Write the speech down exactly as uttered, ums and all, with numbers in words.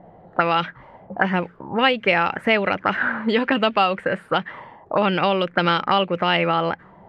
vaikea seurata joka tapauksessa on ollut tämä Alkutaivaalla